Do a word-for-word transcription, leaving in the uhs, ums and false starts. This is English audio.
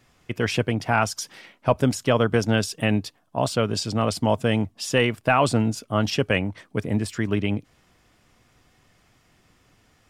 their shipping tasks, help them scale their business, and also, this is not a small thing, save thousands on shipping with industry-leading